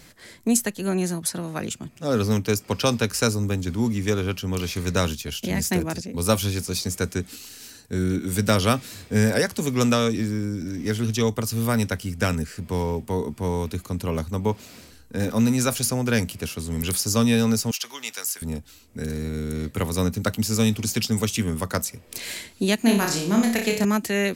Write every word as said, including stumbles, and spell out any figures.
nic takiego nie zaobserwowaliśmy. No, rozumiem, to jest początek, sezon będzie długi, wiele rzeczy może się wydarzyć jeszcze. Jak niestety, najbardziej. Bo zawsze się coś niestety wydarza. A jak to wygląda, jeżeli chodzi o opracowywanie takich danych po, po, po tych kontrolach? No bo one nie zawsze są od ręki, też rozumiem, że w sezonie one są szczególnie intensywnie yy, prowadzone, tym takim sezonie turystycznym właściwym, wakacje. Jak najbardziej. Mamy takie tematy